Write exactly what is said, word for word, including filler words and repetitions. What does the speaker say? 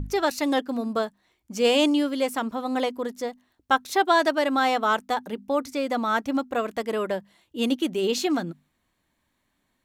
കുറച്ച് വർഷങ്ങൾക്ക് മുമ്പ് ജെ.എൻ.യു.വിലെ സംഭവങ്ങളെക്കുറിച്ച് പക്ഷപാതപരമായ വാർത്ത റിപ്പോർട്ട് ചെയ്ത മാധ്യമപ്രവർത്തകരോട് എനിക്ക് ദേഷ്യം വന്നു.